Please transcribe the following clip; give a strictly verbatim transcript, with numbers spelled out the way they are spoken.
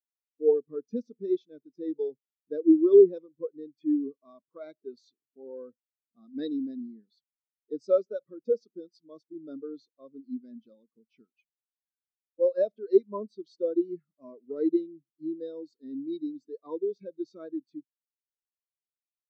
for participation at the table that we really haven't put into uh, practice for uh, many, many years. It says that participants must be members of an evangelical church. Well, after eight months of study, uh, writing, emails, and meetings, the elders have decided to